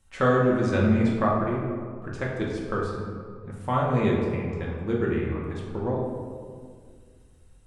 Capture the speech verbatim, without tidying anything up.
charge of his enemy's property, protected his person, and finally obtained him liberty on his parole.